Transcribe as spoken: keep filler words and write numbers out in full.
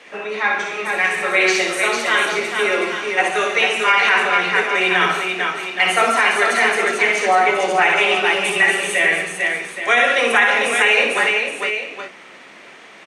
When we have dreams and aspirations, sometimes we feel as though things aren't happening quickly enough. And sometimes we're tempted to get to our goals by any means necessary. One of the things I can say